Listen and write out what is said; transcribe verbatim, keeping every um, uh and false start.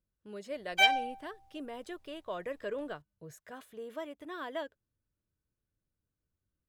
मुझे लगा नहीं था कि मैं जो केक ऑर्डर करूँगा उसका फ्लेवर इतना अलग